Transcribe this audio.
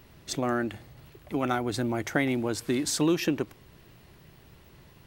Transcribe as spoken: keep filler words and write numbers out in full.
Learned when I was in my training was the solution to